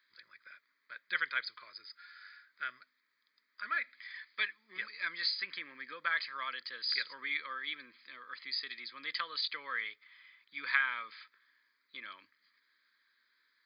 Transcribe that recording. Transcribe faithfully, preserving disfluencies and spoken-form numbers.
something like that. But different types of causes. Um, I might, but yep. we, I'm just thinking when we go back to Herodotus, yes. or we, or even or Thucydides, when they tell a story, you have, you know,